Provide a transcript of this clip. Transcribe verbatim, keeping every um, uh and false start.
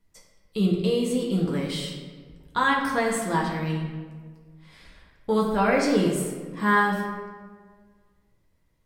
In Easy English, I'm Claire Slattery. Authorities have